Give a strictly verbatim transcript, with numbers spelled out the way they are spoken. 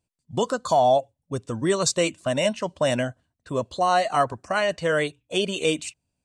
Book a call with the Real Estate Financial Planner to apply our proprietary A D H